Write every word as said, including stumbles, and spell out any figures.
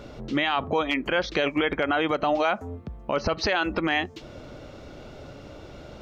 मैं आपको interest calculate करना भी बताऊंगा और सबसे अंत में